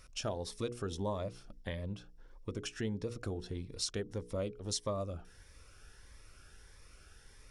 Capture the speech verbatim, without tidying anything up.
Charles fled for his life and, with extreme difficulty, escaped the fate of his father.